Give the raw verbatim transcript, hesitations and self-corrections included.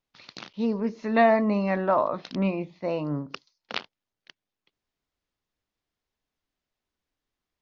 He was learning a lot of new things.